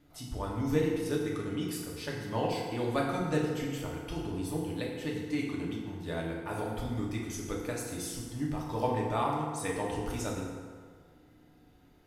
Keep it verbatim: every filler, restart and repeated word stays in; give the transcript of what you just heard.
Parti pour un nouvel épisode d'Economics comme chaque dimanche et on va comme d'habitude faire le tour d'horizon de l'actualité économique mondiale. Avant tout, notez que ce podcast est soutenu par Quorum l'épargne, cette entreprise indépendante.